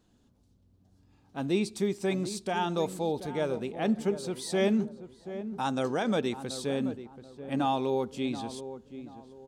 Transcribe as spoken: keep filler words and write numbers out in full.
And these two things these stand two or fall stand together, or the fall entrance together, of sin, entrance of sin and the remedy for sin, sin in our Lord Jesus.